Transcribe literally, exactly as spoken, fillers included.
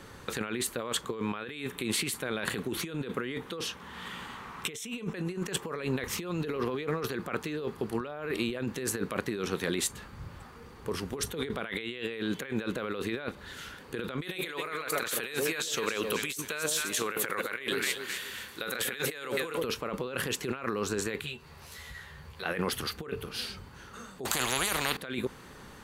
Nacionalista vasco en Madrid que insista en la ejecución de proyectos que siguen pendientes por la inacción de los gobiernos del Partido Popular y antes del Partido Socialista. Por supuesto que para que llegue el tren de alta velocidad, pero también hay que lograr las transferencias sobre autopistas y sobre ferrocarriles, la transferencia de aeropuertos para poder gestionarlos desde aquí, la de nuestros puertos, o que el gobierno, tal y como